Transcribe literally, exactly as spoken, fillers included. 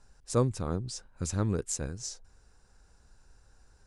Sometimes, as Hamlet says,